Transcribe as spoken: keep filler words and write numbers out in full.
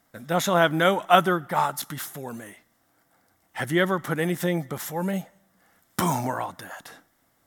And thou shalt have no other gods before me. Have you ever put anything before me? Boom, we're all dead.